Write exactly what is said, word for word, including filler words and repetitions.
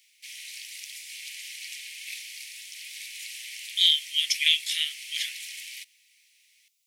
我主要看国产。